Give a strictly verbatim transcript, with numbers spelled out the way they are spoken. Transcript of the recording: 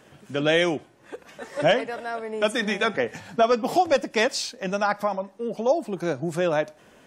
De leeuw. Nee? Nee, dat nou weer niet. Dat is niet, oké. Okay. Nou, het begon met de Cats en daarna kwam een ongelofelijke hoeveelheid